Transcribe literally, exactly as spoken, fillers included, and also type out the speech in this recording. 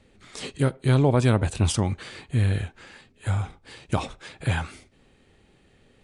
Jag, jag lovar att göra bättre nästa gång. Eh, ja, ja. Eh.